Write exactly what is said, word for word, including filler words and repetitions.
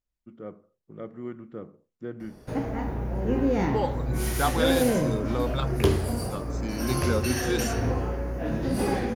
Redoutable. Pour la plus redoutable. Les deux. Bon, d'après l'homme là, c'est l'éclair de Dieu.